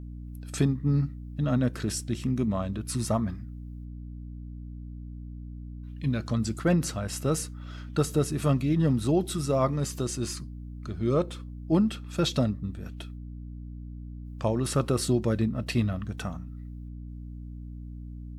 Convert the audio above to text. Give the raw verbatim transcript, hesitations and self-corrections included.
finden in einer christlichen Gemeinde zusammen. In der Konsequenz heißt das, dass das Evangelium so zu sagen ist, dass es gehört und verstanden wird. Paulus hat das so bei den Athenern getan.